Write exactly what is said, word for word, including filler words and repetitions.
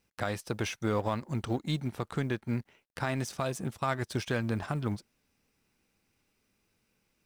Geisterbeschwörern und Druiden verkündeten, keinesfalls in Frage zu stellenden Handlungs